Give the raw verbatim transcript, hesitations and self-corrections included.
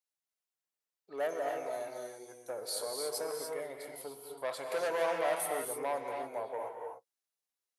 لا يا عم، يعني انت السعودية صرفت جامد في الفيلم، وعشان كده بقى هم عرفوا يجمعوا النجوم مع بعض.